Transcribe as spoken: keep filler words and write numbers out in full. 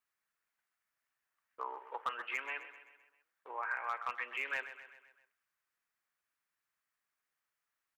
So open the Gmail. So I have an account in Gmail.